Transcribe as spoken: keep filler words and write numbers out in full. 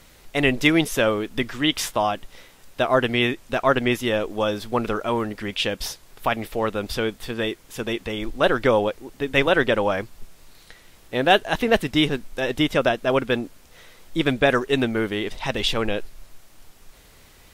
And in doing so, the Greeks thought that, Artemi that Artemisia was one of their own Greek ships fighting for them, so, so they so they, they let her go away, they, they let her get away. And that I think that's a, de a detail that, that would have been even better in the movie if, had they shown it.